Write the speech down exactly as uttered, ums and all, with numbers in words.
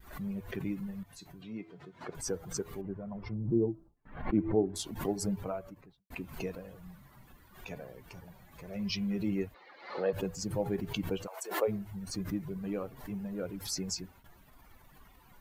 minha querida em psicologia, que eu teve que crescer, conceptualizar novos modelos e pô-los, pô-los em práticas, aquilo que era, que era, que era, que era a engenharia, é, portanto, desenvolver equipas de alto desempenho no sentido de maior e maior eficiência